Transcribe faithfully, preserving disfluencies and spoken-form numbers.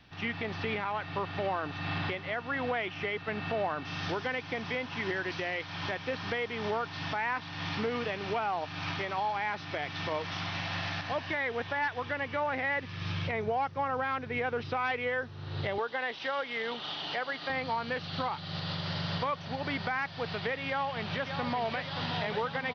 You can see how it performs in every way, shape, and form. We're going to convince you here today that this baby works fast, smooth, and well in all aspects, folks. Okay, with that, we're going to go ahead and walk on around to the other side here, and we're going to show you everything on this truck. Folks, we'll be back with the video in just a moment, and we're going to